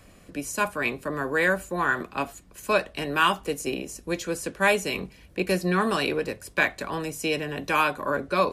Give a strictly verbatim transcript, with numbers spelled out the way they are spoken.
be suffering from a rare form of foot and mouth disease, which was surprising because normally you would expect to only see it in a dog or a goat.